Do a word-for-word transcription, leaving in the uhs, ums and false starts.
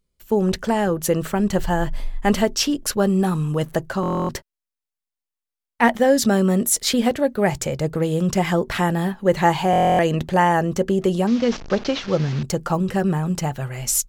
formed clouds in front of her, and her cheeks were numb with the cold. At those moments, she had regretted agreeing to help Hannah with her harebrained plan to be the youngest British woman to conquer Mount Everest.